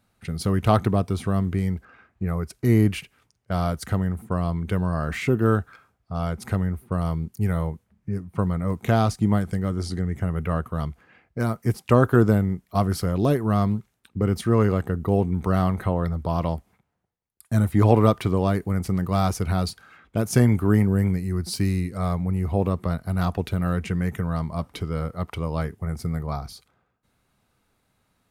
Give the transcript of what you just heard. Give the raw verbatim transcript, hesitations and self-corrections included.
So we talked about this rum being, you know, it's aged, uh, it's coming from Demerara sugar, uh, it's coming from, you know, from an oak cask. You might think, oh, this is going to be kind of a dark rum. Yeah, it's darker than obviously a light rum, but it's really like a golden brown color in the bottle. And if you hold it up to the light when it's in the glass, it has that same green ring that you would see um, when you hold up a, an Appleton or a Jamaican rum up to the up to the light when it's in the glass.